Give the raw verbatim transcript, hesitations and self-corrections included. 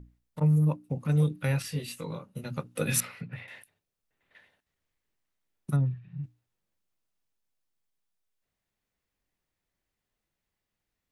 あんま他に怪しい人がいなかったですね。うん。